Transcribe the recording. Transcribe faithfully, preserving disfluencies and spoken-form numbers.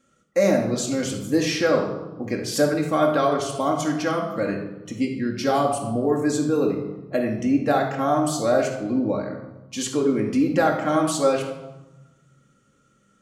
And listeners of this show will get a seventy-five dollars sponsored job credit to get your jobs more visibility at Indeed.com slash Blue Wire. Just go to Indeed.com slash